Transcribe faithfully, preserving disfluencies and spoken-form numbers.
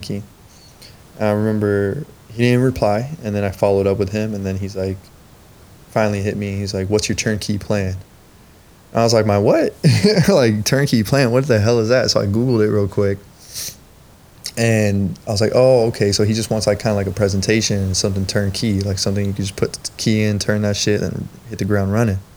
Key. I remember he didn't reply, and then I followed up with him, and then he's like, finally hit me. He's like, "What's your turnkey plan?" I was like, "My what?" Like, turnkey plan? What the hell is that? So I Googled it real quick, and I was like, "Oh, okay." So he just wants like kind of like a presentation, something turnkey, like something you can just put the key in, turn that shit, and hit the ground running.